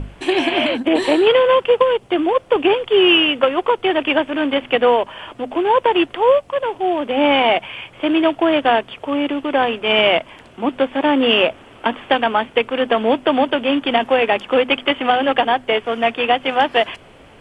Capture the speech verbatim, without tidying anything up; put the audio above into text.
でセミの鳴き声ってもっと元気が良かったような気がするんですけど、もうこの辺り遠くの方でセミの声が聞こえるぐらいで、もっとさらに暑さが増してくるともっともっと元気な声が聞こえてきてしまうのかなって、そんな気がします。